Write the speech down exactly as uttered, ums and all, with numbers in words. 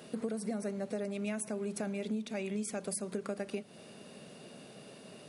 typu rozwiązań na terenie miasta. Ulica Miernicza i Lisa to są tylko takie